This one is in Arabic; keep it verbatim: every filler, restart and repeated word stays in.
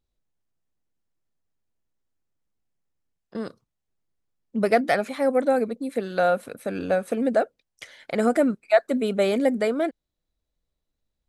مم. بجد انا في حاجه برضو عجبتني في ال- في الفيلم ده، ان هو كان بجد بيبين لك دايما